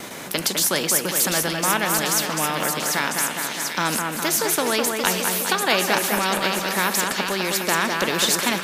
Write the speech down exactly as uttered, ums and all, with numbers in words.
vintage lace with some of the modern lace from Wild Orchid Crafts. Um, this was a lace I thought I got from Wild Orchid Crafts a couple years back, but it was just kind of